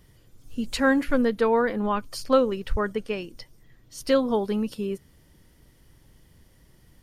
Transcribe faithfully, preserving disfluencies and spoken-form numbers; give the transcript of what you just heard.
He turned from the door and walked slowly toward the gate, still holding the keys.